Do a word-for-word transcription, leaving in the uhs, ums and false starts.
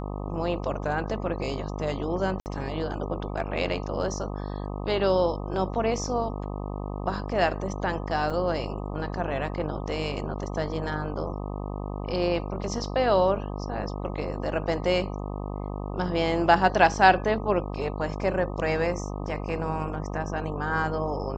muy importante porque ellos te ayudan, te están ayudando con tu carrera y todo eso, pero no por eso vas a quedarte estancado en una carrera que no te, no te está llenando, eh, porque eso es peor, ¿sabes? Porque de repente más bien vas a atrasarte porque puedes que repruebes ya que no, no estás animado o